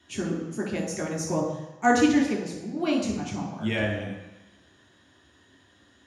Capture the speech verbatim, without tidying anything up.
true for kids going to school. Our teachers gave us way too much homework. Yeah.